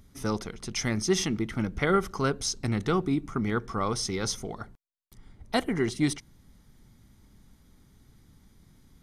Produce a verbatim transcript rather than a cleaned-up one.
filter to transition between a pair of clips in Adobe Premiere Pro C S four. Editors use